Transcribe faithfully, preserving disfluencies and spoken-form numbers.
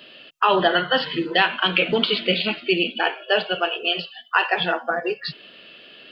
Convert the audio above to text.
Haurà de descriure en què consisteix l'activitat d'esdeveniments aquasofàrics.